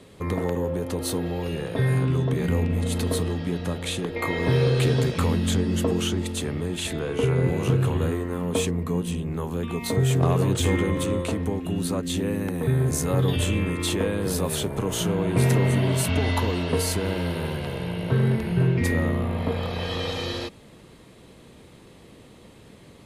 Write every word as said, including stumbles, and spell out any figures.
Robię to co moje, lubię robić to co lubię, tak się koję. Kiedy kończę już po szychcie, myślę, że może kolejne osiem godzin nowego coś urodzić. A wieczorem dzięki Bogu za dzień, za rodziny Cię. Zawsze proszę o jej zdrowie i spokojny sen. Tak.